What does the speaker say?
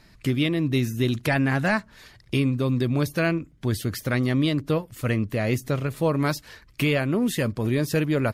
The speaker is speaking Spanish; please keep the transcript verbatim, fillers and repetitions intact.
que vienen desde el Canadá, en donde muestran pues su extrañamiento frente a estas reformas que anuncian podrían ser violatorias